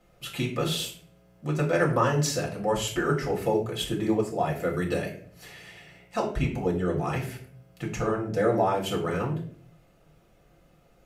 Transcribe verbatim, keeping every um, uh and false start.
keep us with a better mindset, a more spiritual focus to deal with life every day. Help people in your life to turn their lives around.